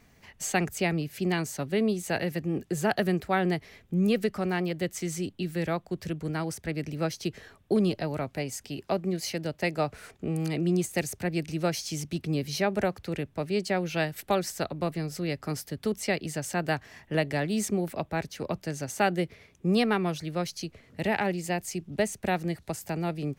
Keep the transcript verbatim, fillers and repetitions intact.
sankcjami finansowymi za, ewe- za ewentualne niewykonanie decyzji i wyroku Trybunału Sprawiedliwości Unii Europejskiej. Odniósł się do tego minister sprawiedliwości Zbigniew Ziobro, który powiedział, że w Polsce obowiązuje konstytucja i zasada legalizmu. W oparciu o te zasady nie ma możliwości realizacji bezprawnych postanowień